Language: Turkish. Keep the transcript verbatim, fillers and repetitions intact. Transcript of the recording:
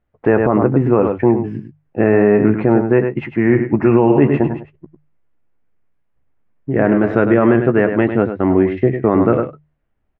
da yapan da biz varız. Çünkü biz, e, ülkemizde iş gücü ucuz olduğu için, yani mesela bir Amerika'da yapmaya çalışsam bu işi şu anda